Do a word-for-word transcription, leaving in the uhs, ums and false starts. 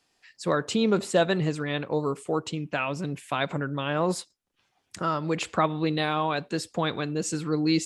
So our team of seven has ran over fourteen thousand five hundred miles, um, which probably now at this point, when this is released,